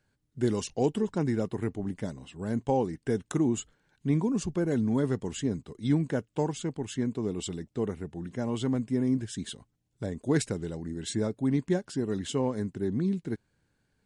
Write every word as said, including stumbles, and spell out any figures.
De los otros candidatos republicanos, Rand Paul y Ted Cruz, ninguno supera el nueve por ciento y un catorce por ciento de los electores republicanos se mantiene indeciso. La encuesta de la Universidad Quinnipiac se realizó entre mil trescientos